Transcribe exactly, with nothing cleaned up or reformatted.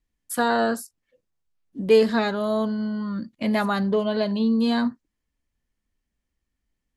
casas, dejaron en abandono a la niña.